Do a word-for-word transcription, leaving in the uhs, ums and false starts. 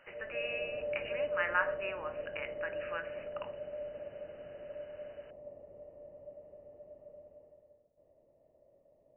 Yesterday, actually my last day was at thirty-first of